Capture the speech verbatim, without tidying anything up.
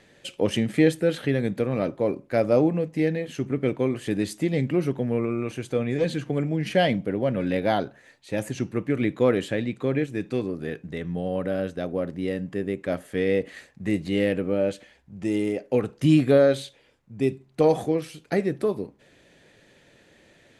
o sin fiestas giran en torno al alcohol. Cada uno tiene su propio alcohol. Se destila incluso como los estadounidenses con el moonshine, pero bueno, legal. Se hace sus propios licores. Hay licores de todo, de, de moras, de aguardiente, de café, de hierbas, de ortigas, de tojos. Hay de todo.